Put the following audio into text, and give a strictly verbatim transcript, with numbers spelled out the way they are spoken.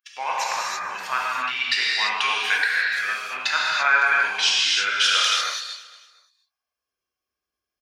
Sportspannen fanden die Taekwondo-Wettkämpfe und Handball-Führungsspiele statt.